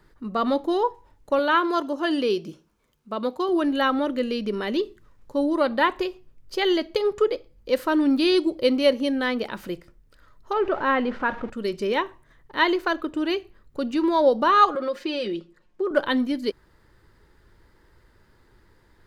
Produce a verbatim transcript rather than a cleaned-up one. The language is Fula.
Bamako ko laamorgo hol leydi? Bamako woni laamorgo leydi Mali ko wuro date celle tengtude e fanu njeegu e nder hinnange Afrique. Holto Ali Farka Touré jeya? Ali Farka Touré ko jumowo baawɗo no feewi ɓurɗo andirde